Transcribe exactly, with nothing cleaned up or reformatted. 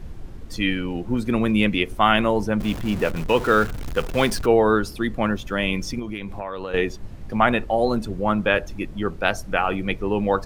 to who's going to win the N B A Finals, M V P Devin Booker, to point scorers, three-pointers drained, single-game parlays. Combine it all into one bet to get your best value, make it a little more